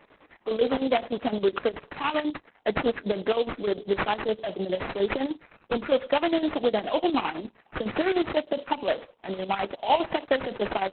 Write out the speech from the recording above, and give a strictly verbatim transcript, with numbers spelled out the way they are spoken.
believing that he can recruit talent, achieve the goals with decisive administration, improve governance with an open mind, sincerely serve the public, and unite all sectors of society